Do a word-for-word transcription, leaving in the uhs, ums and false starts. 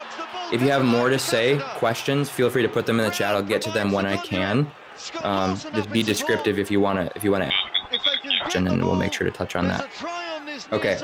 If you have more to say, questions, feel free to put them in the chat. I'll get to them when I can. Um, just be descriptive if you want to, if you want to ask a question, and we'll make sure to touch on that. Okay.